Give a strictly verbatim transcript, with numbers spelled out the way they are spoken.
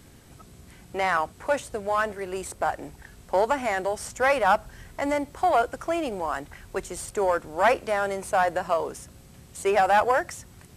Now push the wand release button. Pull the handle straight up and then pull out the cleaning wand, which is stored right down inside the hose. See how that works?